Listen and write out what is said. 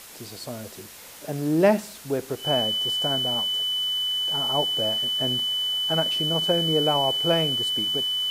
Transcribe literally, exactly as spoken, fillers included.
to society, unless we're prepared to stand out out there and and actually not only allow our playing to speak, but